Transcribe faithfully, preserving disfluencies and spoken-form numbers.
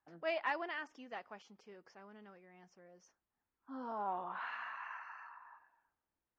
Wait, I want to ask you that question too, because I want to know what your answer is. Oh.